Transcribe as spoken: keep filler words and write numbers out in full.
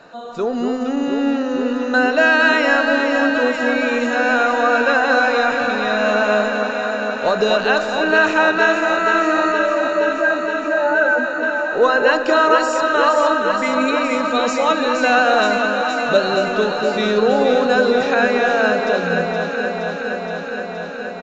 ثم لا يموت فيها ولا يحيا قد أفلح من وذكر اسم ربه فصلى بل تؤثرون الحياة